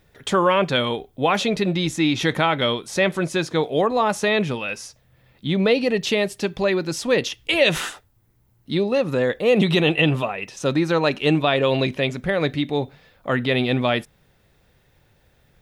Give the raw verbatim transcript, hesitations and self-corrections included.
Toronto, Washington, D C, Chicago, San Francisco, or Los Angeles, you may get a chance to play with the Switch if you live there and you get an invite. So these are like invite-only things. Apparently people are getting invites.